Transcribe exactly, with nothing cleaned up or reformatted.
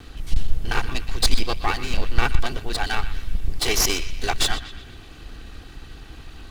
नाक में खुजली व पानी और नाक बंद हो जाना जैसे लक्षण।